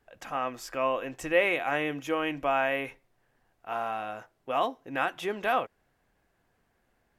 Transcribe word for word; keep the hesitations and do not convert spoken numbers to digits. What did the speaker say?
Tom Skull, and today I am joined by, uh, well, not Jim Doubt.